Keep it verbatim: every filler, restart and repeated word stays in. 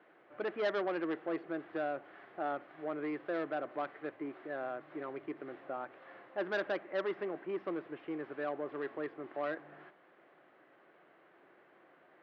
But if you ever wanted a replacement uh, uh, one of these, they're about a buck fifty. Uh, you know, we keep them in stock. As a matter of fact, every single piece on this machine is available as a replacement part.